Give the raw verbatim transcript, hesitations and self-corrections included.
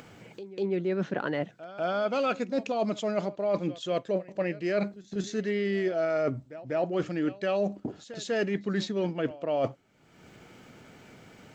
en jou lewe verander? Uh, wel, ek het net klaar met Sonja gepraat en so klop aan die deur. Toe sê die uh, bellboy van die hotel, toe sê die polisie wil met my praat.